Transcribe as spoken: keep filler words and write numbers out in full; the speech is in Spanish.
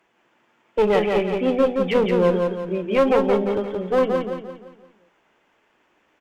En Argentinos Juniors vivió momentos buenos.